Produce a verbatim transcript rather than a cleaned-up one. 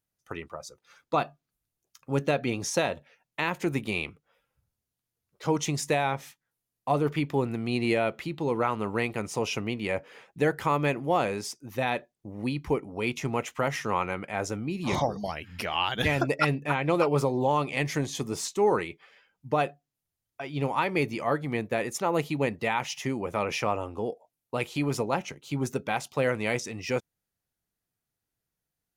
pretty impressive. But with that being said, after the game, coaching staff, other people in the media, people around the rink on social media, their comment was that we put way too much pressure on him as a media group. Oh my God. and, and and I know that was a long entrance to the story, but uh, you know, I made the argument that it's not like he went dash two without a shot on goal. Like, he was electric. He was the best player on the ice and just